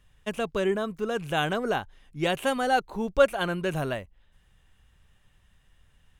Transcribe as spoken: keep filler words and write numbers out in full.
याचा परिणाम तुला जाणवला याचा मला खूपच आनंद झालाय.